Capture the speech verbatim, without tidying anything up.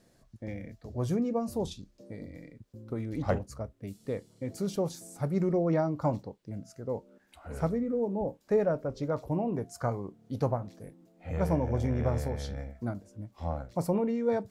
えー、とごじゅうにばん装置、えー、という糸を使っていて、はい、通称サビルローヤーンカウントっていうんですけど、はい、サビルローのテーラーたちが好んで使う糸番手がそのごじゅうにばん装置なんですね。はい、まあその理由はやっ